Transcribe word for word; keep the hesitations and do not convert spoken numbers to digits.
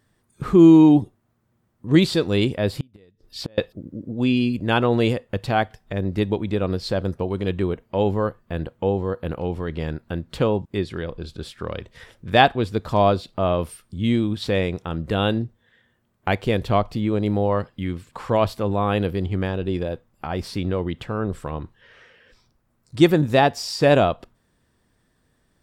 who recently, as he did, said, we not only attacked and did what we did on the seventh, but we're going to do it over and over and over again until Israel is destroyed. That was the cause of you saying, I'm done. I can't talk to you anymore. You've crossed a line of inhumanity that I see no return from. Given that setup,